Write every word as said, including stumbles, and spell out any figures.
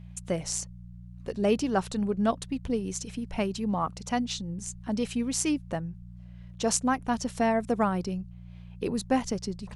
this, that Lady Lufton would not be pleased if he paid you marked attentions, and if you received them. Just like that affair of the riding, it was better to decline